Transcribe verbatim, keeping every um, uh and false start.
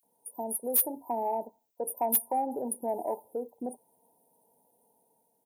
translucent pad that transformed into an opaque material.